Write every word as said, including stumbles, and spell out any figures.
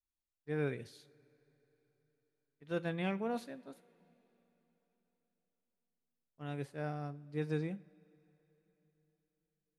diez de diez. ¿Y tú tenías alguna así entonces? Una que sea diez de diez.